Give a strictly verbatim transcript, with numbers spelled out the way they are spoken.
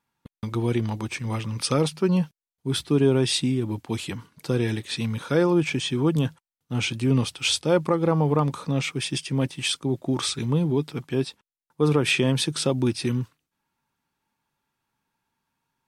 Мы говорим об очень важном царствовании в истории России, об эпохе царя Алексея Михайловича. Сегодня наша девяносто шестая программа в рамках нашего систематического курса, и мы вот опять возвращаемся к событиям